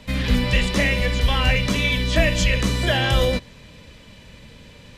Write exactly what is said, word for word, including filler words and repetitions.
This king is my detention cell.